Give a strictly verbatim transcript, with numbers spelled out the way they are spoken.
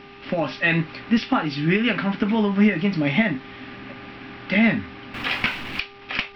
force, and this part is really uncomfortable over here against my hand. Damn.